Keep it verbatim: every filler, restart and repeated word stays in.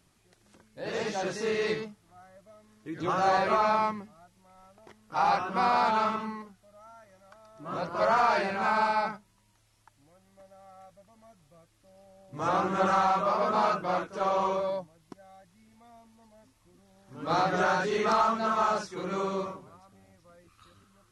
Eshasi Yudhaivam Atmanam Matparayana Manmana Bhavamat Bhakto Madhyaji Mam Namaskuru